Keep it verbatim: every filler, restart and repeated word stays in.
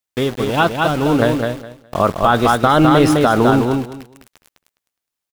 बेबुनियाद कानून है और पाकिस्तान में इस कानून